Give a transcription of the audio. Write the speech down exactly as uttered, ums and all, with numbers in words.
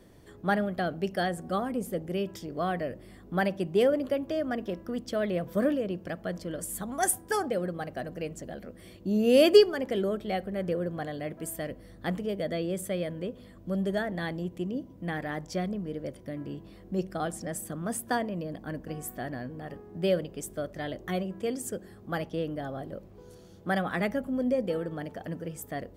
మనం ఉంటాం. Because God is the great rewarder. మనకి దేవుని కంటే మనకి ఎక్కువ ఇచ్చేవాళ్ళు ఎవరూ లేరు ఈ ప్రపంచంలో. సమస్తం దేవుడు మనకు అనుగ్రహించగలరు. ఏది మనకు లోటు లేకుండా దేవుడు మనల్ని నడిపిస్తారు. అందుకే కదా యేసయ్య అంది, ముందుగా నా నీతిని నా రాజ్యాన్ని మీరు వెతకండి, మీకు కావాల్సిన సమస్తాన్ని నేను అనుగ్రహిస్తాను అన్నారు. దేవునికి స్తోత్రాలు. ఆయనకి తెలుసు మనకేం కావాలో. మనం అడగక ముందే దేవుడు మనకు అనుగ్రహిస్తారు.